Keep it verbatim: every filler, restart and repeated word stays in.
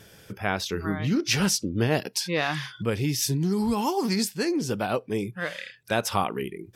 the pastor who right. you just met. Yeah. But he knew all these things about me. Right. That's hot reading.